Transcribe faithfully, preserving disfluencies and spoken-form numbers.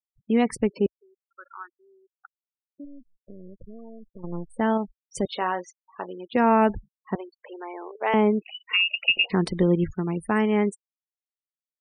new expectations put on me and my parents and myself, such as having a job, having to pay my own rent, accountability for my finance,